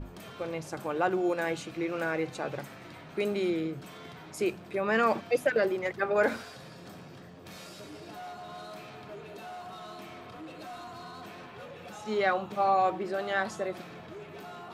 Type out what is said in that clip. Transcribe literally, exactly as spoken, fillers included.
connessa con la luna, i cicli lunari, eccetera. Quindi sì, più o meno questa è la linea di lavoro. Sì, è un po' bisogna essere